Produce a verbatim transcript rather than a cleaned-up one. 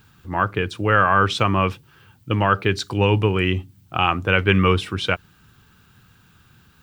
markets. Where are some of the markets globally um, that have been most receptive?